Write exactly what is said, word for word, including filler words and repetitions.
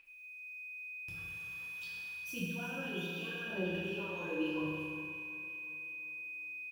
Situado a la izquierda del río Morbihan.